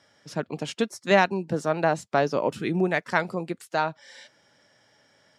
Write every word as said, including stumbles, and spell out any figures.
muss halt unterstützt werden. Besonders bei so Autoimmunerkrankungen gibt es da